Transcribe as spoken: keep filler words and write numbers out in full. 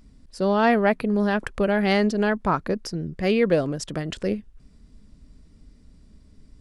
So I reckon we'll have to put our hands in our pockets and pay your bill, Mister Benchley.